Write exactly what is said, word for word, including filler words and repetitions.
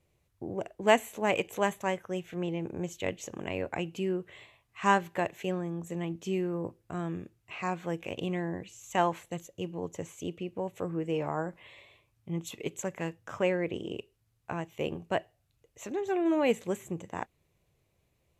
less li- it's less likely for me to misjudge someone. I I do have gut feelings, and I do um have like an inner self that's able to see people for who they are, and it's it's like a clarity uh thing. But sometimes I don't always listen to that.